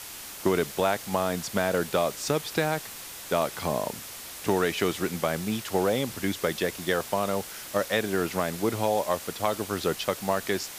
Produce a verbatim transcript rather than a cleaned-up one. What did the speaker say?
Go to black minds matter dot substack dot com. Touré Show is written by me, Touré, and produced by Jackie Garofano. Our editor is Ryan Woodhull. Our photographers are Chuck Marcus